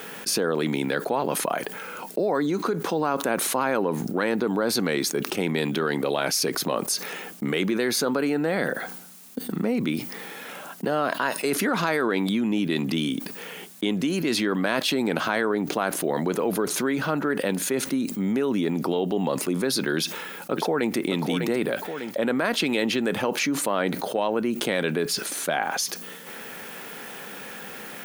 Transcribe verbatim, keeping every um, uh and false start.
necessarily mean they're qualified. Or you could pull out that file of random resumes that came in during the last six months. Maybe there's somebody in there. Maybe. Now, I, if you're hiring, you need Indeed. Indeed is your matching and hiring platform with over three hundred fifty million global monthly visitors, according to Indeed according data, to, according to- and a matching engine that helps you find quality candidates fast.